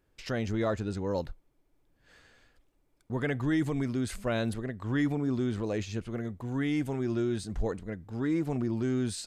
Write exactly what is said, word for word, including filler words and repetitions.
strange we are to this world. We're going to grieve when we lose friends. We're going to grieve when we lose relationships. We're going to grieve when we lose importance. We're going to grieve when we lose